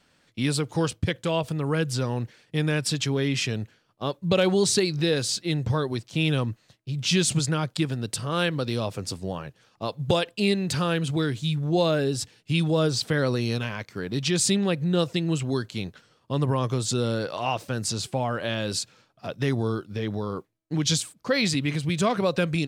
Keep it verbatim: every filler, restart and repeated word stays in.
He is, of course, picked off in the red zone in that situation. Uh, but I will say this in part with Keenum. He just was not given the time by the offensive line. Uh, but in times where he was, he was fairly inaccurate. It just seemed like nothing was working on the Broncos uh, offense as far as uh, they were, they were, which is crazy because we talk about them being